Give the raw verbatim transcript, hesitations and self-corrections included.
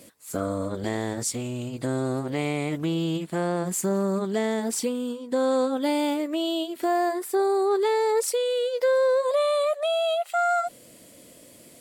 ソラシドレミファソラシドレミファソラシドレ